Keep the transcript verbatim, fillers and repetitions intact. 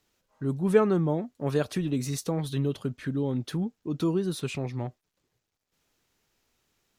Le gouvernement, en vertu de l'existence d'une autre Pulo Hantu, autorise ce changement.